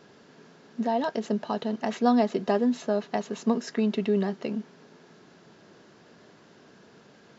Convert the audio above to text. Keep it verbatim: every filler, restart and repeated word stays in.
Dialogue is important as long as it doesn't serve as a smokescreen to do nothing.